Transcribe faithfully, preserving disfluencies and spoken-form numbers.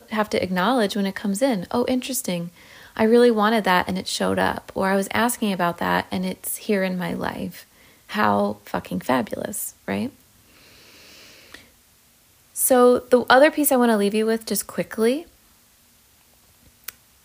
have to acknowledge when it comes in. Oh, interesting. I really wanted that and it showed up. Or I was asking about that and it's here in my life. How fucking fabulous, right? So the other piece I want to leave you with just quickly